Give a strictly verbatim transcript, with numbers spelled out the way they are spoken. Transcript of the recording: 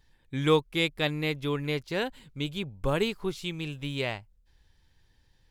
लोकें कन्नै जुड़ने च मिगी बड़ी खुशी मिलदी ऐ।